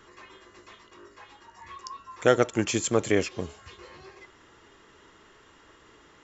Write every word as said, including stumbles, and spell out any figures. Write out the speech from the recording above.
как отключить смотрешку